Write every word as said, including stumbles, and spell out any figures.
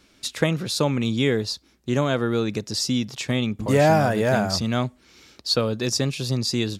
He's trained for so many years. You don't ever really get to see the training portion yeah, of the yeah. things, you know? So it's interesting to see his